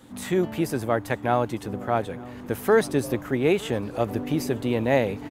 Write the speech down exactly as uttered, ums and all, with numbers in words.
two pieces of our technology to the project. The first is the creation of the piece of D N A